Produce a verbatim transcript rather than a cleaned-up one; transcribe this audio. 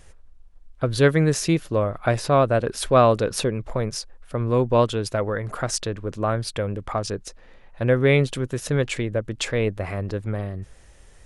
Observing the seafloor, I saw that it swelled at certain points from low bulges that were encrusted with limestone deposits and arranged with a symmetry that betrayed the hand of man.